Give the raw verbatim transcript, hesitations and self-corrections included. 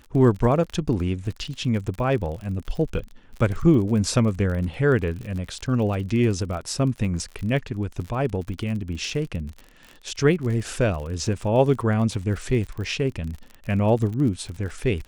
who were brought up to believe the teaching of the Bible and the pulpit, but who, when some of their inherited and external ideas about some things connected with the Bible began to be shaken, straightway fell as if all the grounds of their faith were shaken, and all the roots of their faith